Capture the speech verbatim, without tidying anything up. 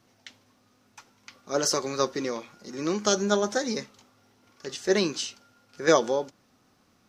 Olha só como tá o pneu, ó. Ele não tá dentro da lataria. Tá diferente. Quer ver, ó? Vou